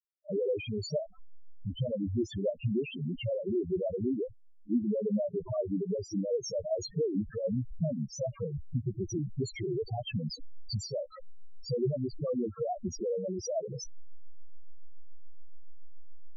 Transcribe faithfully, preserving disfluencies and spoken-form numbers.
a relational self. You cannot resist to that condition. You cannot live without a leader. Even though the mind requires you to rest in know itself as free from pain, suffering, difficulty, history, attachments to self. So we have this problem of practice going on inside of us.